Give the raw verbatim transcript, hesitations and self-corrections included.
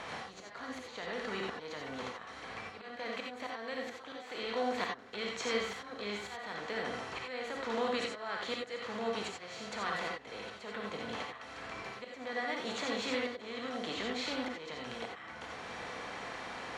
이차 컨셉션을 도입할 예정입니다. 이번 단기 행사는 스플러스 일공삼, 일칠삼, 일사삼 등 해외에서 부모비자와 기업제 부모비자를 신청한 사람들에게 적용됩니다. 이 같은 변화는 이천이십일 년 일 분기 중 시행될 예정입니다.